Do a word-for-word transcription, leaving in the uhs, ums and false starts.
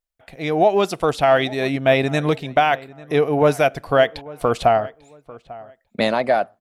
You know, what was the first hire you, you made? And then looking back, it, was that the correct first hire? Man, I got